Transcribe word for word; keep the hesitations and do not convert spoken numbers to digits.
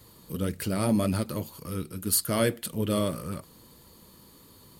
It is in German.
Oder klar, man hat auch äh, geskypt oder